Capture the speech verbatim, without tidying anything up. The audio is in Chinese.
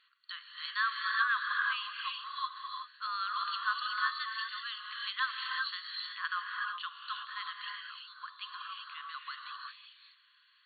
对对，那我们当然我们可以透过呃，如果平常做其他事情，就会可以让你的身体达到各种动态的平衡或稳定的话，我觉得没有问题。